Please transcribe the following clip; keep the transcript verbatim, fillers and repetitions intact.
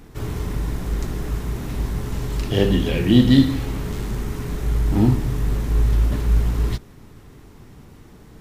Et il lui dit, hmm?